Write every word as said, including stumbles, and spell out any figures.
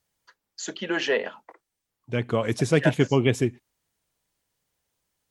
ce qui le gère. D'accord. Et c'est ça qui te fait progresser.